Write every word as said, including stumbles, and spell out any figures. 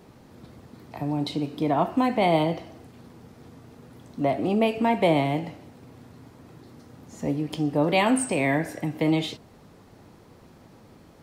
I want you to get off my bed. Let me make my bed so you can go downstairs and finish